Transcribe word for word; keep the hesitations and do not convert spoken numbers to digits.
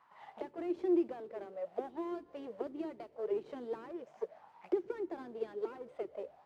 decoration की गल करा मैं, बहुत ही वधिया डेकोरेशन, लाइट्स, डिफरेंट तरह दी लाइट्स इत्थे